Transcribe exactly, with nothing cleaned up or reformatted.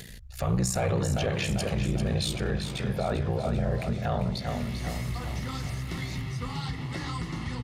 Fungicidal injections can be administered to valuable American elms.